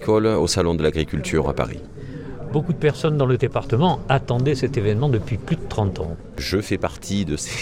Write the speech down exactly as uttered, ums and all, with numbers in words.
Au Salon de l'Agriculture à Paris. Beaucoup de personnes dans le département attendaient cet événement depuis plus de trente ans. Je fais partie de ces